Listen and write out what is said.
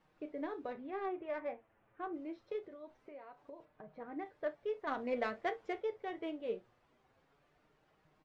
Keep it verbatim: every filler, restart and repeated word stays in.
कितना बढ़िया आइडिया है। हम निश्चित रूप से आपको अचानक सबके सामने लाकर चकित कर देंगे।